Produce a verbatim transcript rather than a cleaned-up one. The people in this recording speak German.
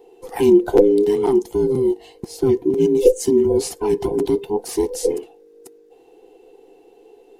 Einkommen der Landwirte sollten wir nicht sinnlos weiter unter Druck setzen.